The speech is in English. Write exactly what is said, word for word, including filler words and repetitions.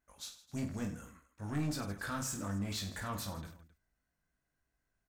We win them. Marines are the constant our nation counts on to